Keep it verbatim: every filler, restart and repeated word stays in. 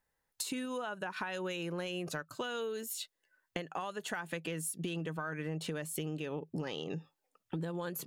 two of the highway lanes are closed, and all the traffic is being diverted into a single lane. The once